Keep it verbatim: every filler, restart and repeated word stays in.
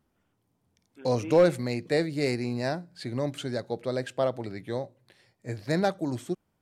Ο Σντόεφ με η Τεύ Γεϊρίνια, συγγνώμη που σε διακόπτω, αλλά έχεις πάρα πολύ δίκιο, δεν ακολουθούσε